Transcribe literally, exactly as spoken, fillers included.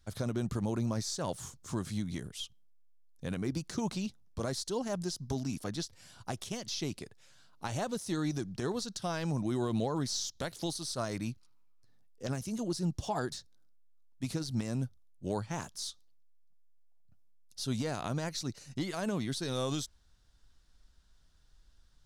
I've kind of been promoting myself for a few years. And it may be kooky, but I still have this belief. I just, I can't shake it. I have a theory that there was a time when we were a more respectful society, and I think it was in part because men wore hats. So yeah, I'm actually, I know you're saying, oh, this